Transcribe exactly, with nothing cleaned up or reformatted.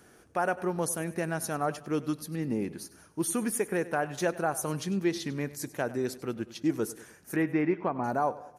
para a promoção internacional de produtos mineiros. O subsecretário de Atração de Investimentos e Cadeias Produtivas, Frederico Amaral,